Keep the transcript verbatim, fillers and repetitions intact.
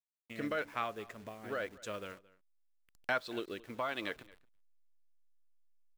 and Combi- how they combine right. with each other. Absolutely. Combining a